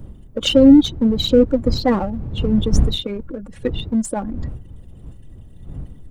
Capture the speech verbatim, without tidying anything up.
A change in the shape of the shower changes the shape of the fish inside.